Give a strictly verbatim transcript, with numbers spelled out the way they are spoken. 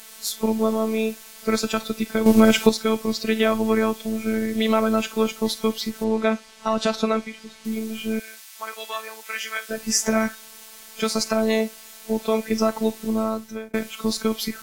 s problémami, ktoré sa často týkajú možno školského prostredia, hovoria o tom, že my máme na škole školského psychológa, ale často nám píšu s tým, že majú obavy alebo prežívajú taký strach, čo sa stane potom, keď zaklopú na dvere školského psychológa.